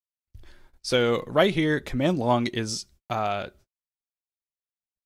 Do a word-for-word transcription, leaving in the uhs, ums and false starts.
So right here, command long is uh,